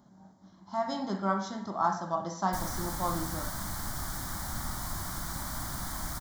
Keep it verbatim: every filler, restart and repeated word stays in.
having the gumption to ask about the size of Singapore River